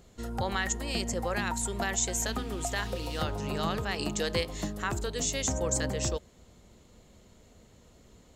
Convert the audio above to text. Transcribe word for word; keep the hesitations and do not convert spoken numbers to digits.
با مجموع اعتبار افزون بر ششصد و نوزده میلیارد ریال و ایجاد هفتاد و شش فرصت شغل